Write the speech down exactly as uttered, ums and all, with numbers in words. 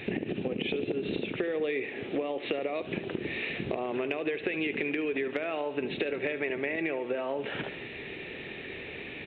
which this is fairly well set up. Um, another thing you can do with your valve, instead of having a manual valve,